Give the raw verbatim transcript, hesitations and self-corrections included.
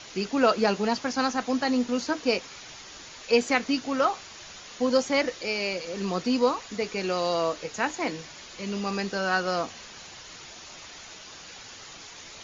artículo, y algunas personas apuntan incluso que ese artículo pudo ser eh, el motivo de que lo echasen en un momento dado